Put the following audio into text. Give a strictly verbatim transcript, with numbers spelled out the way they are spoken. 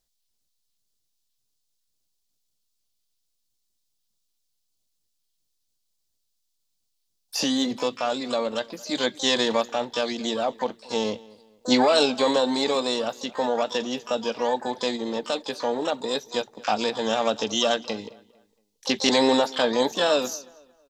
Sí, total, y la verdad que sí requiere bastante habilidad porque igual yo me admiro de así como bateristas de rock o heavy metal que son unas bestias totales en esa batería que, que tienen unas cadencias